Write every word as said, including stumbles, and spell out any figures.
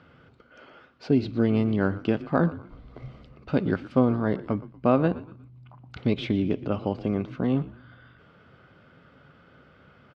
Please bring in your gift card. Put your phone right above it. Make sure you get the whole thing in frame.